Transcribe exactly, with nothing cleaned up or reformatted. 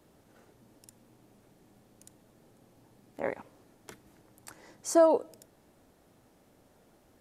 There we go. So